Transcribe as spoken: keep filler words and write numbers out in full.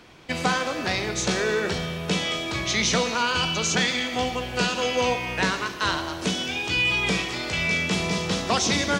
You find an answer. She showed not the same woman that'll walk down the aisle. Cause she been